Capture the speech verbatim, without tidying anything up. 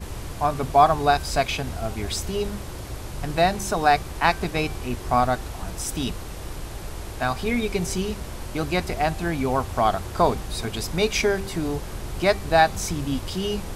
on the bottom left section of your Steam, and then select Activate a Product on Steam. Now here you can see you'll get to enter your product code. So just make sure to get that C D key